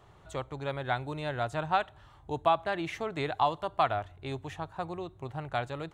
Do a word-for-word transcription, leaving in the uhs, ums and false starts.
চট্টগ্রামের রাঙ্গুনিয়ার রাজারহাট ও পাবনার ঈশ্বরদীর আওতাপাড়ার এই উপশাখাগুলো প্রধান কার্যালয়